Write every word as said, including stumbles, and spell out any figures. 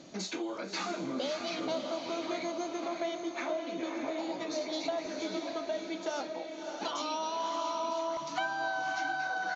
store a ton of movies. How do you know what all those sixteen acres are?